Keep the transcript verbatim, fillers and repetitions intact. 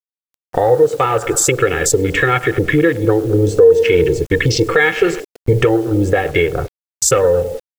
all those files get synchronized. So when you turn off your computer, you don't lose those changes. If your P C crashes, you don't lose that data. So